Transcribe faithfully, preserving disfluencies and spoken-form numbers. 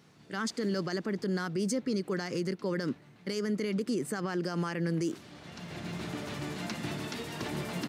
రాష్ట్రంలో బలపడుతున్న బీజేపీని కూడా ఎదుర్కోవడం రేవంత్ రెడ్డికి సవాల్గా మారనుంది.